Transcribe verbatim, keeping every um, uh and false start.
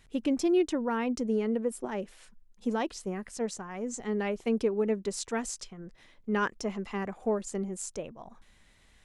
He continued to ride to the end of his life. He liked the exercise, and I think it would have distressed him not to have had a horse in his stable.